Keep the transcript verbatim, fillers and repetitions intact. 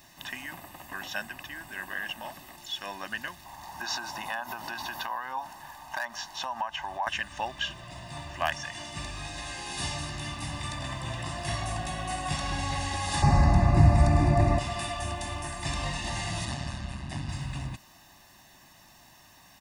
to you or send them to you. They're very small, so let me know. This is the end of this tutorial. Thanks so much for watching, folks. Fly safe.